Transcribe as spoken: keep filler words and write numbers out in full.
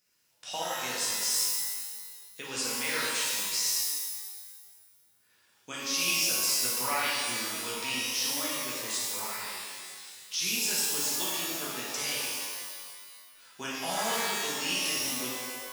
Paul gives us, it was a marriage feast. When Jesus, the bridegroom, would be joined with his bride, Jesus was looking for the day when all who believed in him would